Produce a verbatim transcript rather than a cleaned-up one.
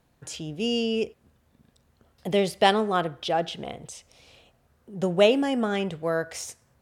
T V. There's been a lot of judgment. The way my mind works,